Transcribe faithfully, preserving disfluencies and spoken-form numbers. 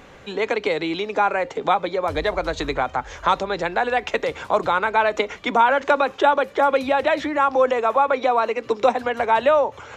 लेकर के रैली निकाल रहे थे। वाह भैया वाह, गजब का दृश्य दिख रहा था। हाथों में झंडा ले रखे थे और गाना गा रहे थे कि भारत का बच्चा बच्चा भैया जय श्री राम बोलेगा। वाह भैया वाह, लेकिन तुम तो हेलमेट लगा लो।